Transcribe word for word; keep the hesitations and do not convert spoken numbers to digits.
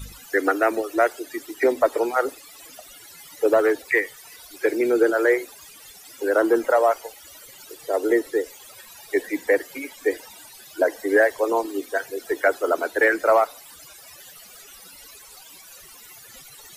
demandamos la sustitución patronal, toda vez que en términos de la Ley Federal del Trabajo establece que si persiste la actividad económica, en este caso la materia del trabajo,